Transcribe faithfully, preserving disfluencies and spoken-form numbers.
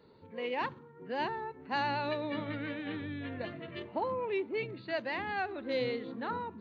Play up the pole. All he thinks about is knobs.